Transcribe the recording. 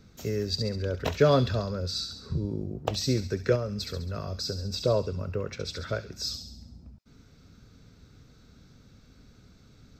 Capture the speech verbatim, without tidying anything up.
is named after John Thomas, who received the guns from Knox and installed them on Dorchester Heights.